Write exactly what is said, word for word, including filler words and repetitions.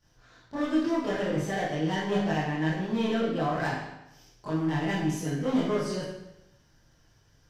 Porque tuvo que regresar a Tailandia para ganar dinero y ahorrar, con una gran visión de negocios